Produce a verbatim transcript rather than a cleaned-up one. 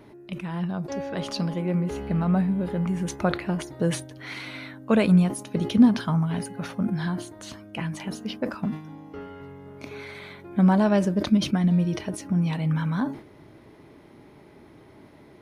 Egal, ob du vielleicht schon regelmäßige Mama-Hörerin dieses Podcasts bist oder ihn jetzt für die Kindertraumreise gefunden hast, ganz herzlich willkommen. Normalerweise widme ich meine Meditation ja den Mamas.